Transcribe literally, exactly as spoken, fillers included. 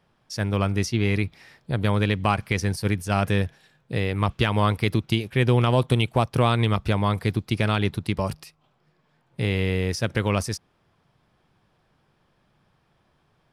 essendo olandesi veri, abbiamo delle barche sensorizzate, eh, mappiamo anche tutti, credo una volta ogni quattro anni mappiamo anche tutti i canali e tutti i porti, e sempre con la stessa